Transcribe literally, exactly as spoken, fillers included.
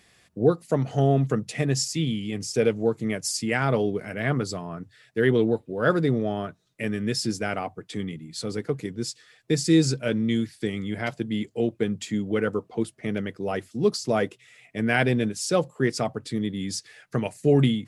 work from home from Tennessee instead of working at Seattle at Amazon. They're able to work wherever they want. And then this is that opportunity. So I was like, okay, this, this is a new thing. You have to be open to whatever post-pandemic life looks like. And that in and itself creates opportunities from a forty,